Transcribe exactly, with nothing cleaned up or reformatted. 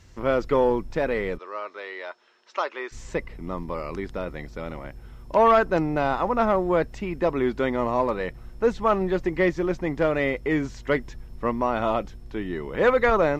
First called Teddy, the rather uh, slightly sick number, at least I think so anyway. Alright then, uh, I wonder how uh, T W is doing on holiday. This one, just in case you're listening, Tony, is straight from my heart to you. Here we go then.